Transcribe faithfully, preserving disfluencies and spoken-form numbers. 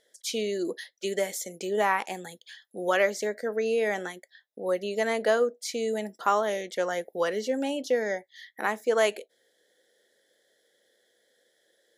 to do this and do that, and like what is your career, and like what are you gonna go to in college, or like what is your major. And I feel like